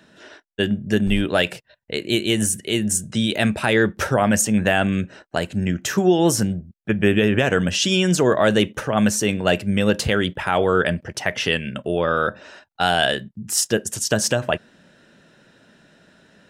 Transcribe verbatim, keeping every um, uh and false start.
the the new like it is is the Empire promising them like new tools and b- b- better machines, or are they promising like military power and protection, or uh st- st- stuff like